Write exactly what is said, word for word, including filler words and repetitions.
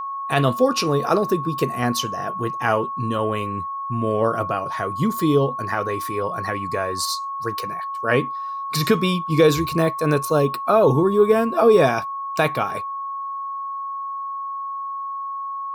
And unfortunately, I don't think we can answer that without knowing more about how you feel and how they feel and how you guys reconnect, right? Because it could be you guys reconnect and it's like, oh, who are you again? Oh, yeah, that guy.